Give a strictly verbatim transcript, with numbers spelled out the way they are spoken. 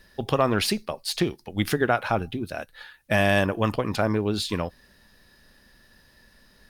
Will put on their seatbelts too, but we figured out how to do that. And at one point in time, it was, you know,